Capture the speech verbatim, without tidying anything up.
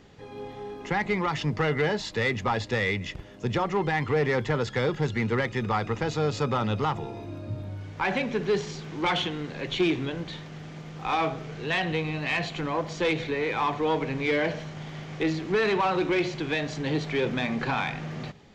Tracking Russian progress stage by stage, the Jodrell Bank radio telescope has been directed by Professor Sir Bernard Lovell. I think that this Russian achievement of landing an astronaut safely after orbiting the Earth is really one of the greatest events in the history of mankind.